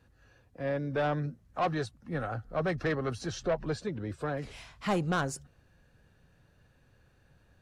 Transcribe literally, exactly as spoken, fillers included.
And um, I've just, you know, I think people have just stopped listening, to be frank. Hey, Muzz.